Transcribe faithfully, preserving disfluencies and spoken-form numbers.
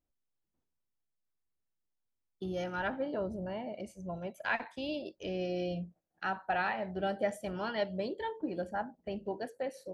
E é maravilhoso, né? Esses momentos. Aqui, eh, a praia, durante a semana, é bem tranquila, sabe? Tem poucas pessoas.